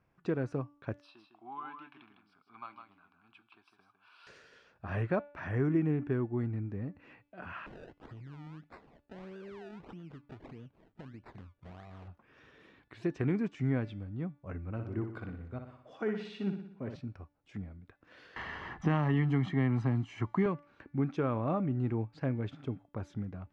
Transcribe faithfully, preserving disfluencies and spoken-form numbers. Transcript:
적절해서 같이 골디 들으면서 음악 얘기 나누면 좋겠어요. 아이가 바이올린을 배우고 있는데 아, 아, 글쎄 재능도 중요하지만요, 얼마나 노력하느냐가 훨씬 훨씬 더 중요합니다. 자, 이윤정 씨가 이런 사연 주셨고요. 문자와 미니로 사연과 신청곡 받습니다.